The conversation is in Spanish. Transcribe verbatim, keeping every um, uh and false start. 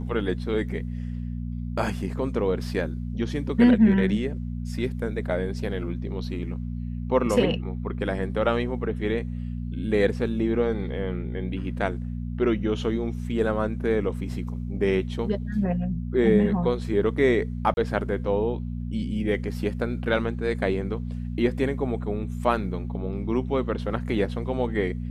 por el hecho de que, ay, es controversial. Yo siento que la Ujú. llorería sí está en decadencia en el último siglo. Por lo Sí, mismo, porque la gente ahora mismo prefiere leerse el libro en, en- en digital. Pero yo soy un fiel amante de lo físico. De hecho, yo también. Es eh, mejor. considero que a pesar de todo y, y de que sí están realmente decayendo, ellas tienen como que un fandom, como un grupo de personas que ya son como que